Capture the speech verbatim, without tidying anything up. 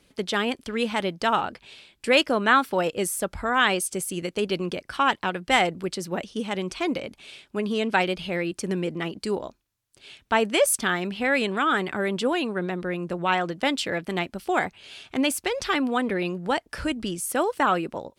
the giant three-headed dog. Draco Malfoy is surprised to see that they didn't get caught out of bed, which is what he had intended when he invited Harry to the midnight duel. By this time, Harry and Ron are enjoying remembering the wild adventure of the night before, and they spend time wondering what could be so valuable